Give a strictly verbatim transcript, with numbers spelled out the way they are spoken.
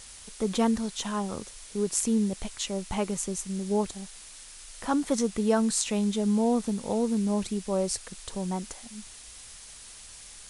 The gentle child, who had seen the picture of Pegasus in the water, comforted the young stranger more than all the naughty boys could torment him.